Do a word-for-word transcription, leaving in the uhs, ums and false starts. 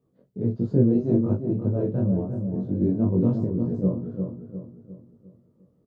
えっと、そういえば以前買っていただいたのもあって、それでなんか出してくれてさ、